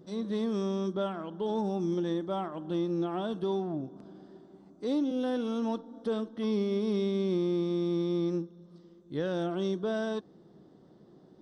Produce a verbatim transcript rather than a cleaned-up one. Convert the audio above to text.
إذ بعضهم لبعض عدو إلا المتقين. يا عباد